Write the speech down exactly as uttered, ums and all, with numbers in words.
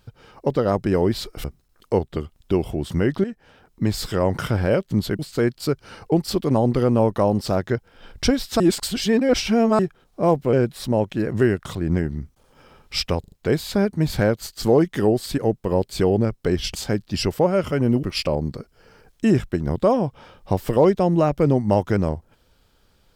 oder auch bei uns oder durchaus möglich, mein kranken Herz aussetzen und zu den anderen Organen sagen, «Tschüss, es war nicht schön, aber jetzt mag ich wirklich nicht mehr.» Stattdessen hat mein Herz zwei grosse Operationen, bestes hätte ich schon vorher können überstanden. Ich bin noch da, habe Freude am Leben und mag noch.